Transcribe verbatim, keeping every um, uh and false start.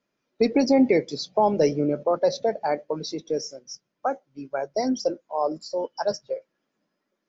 Representatives from the union protested at police stations, but they were themselves also arrested.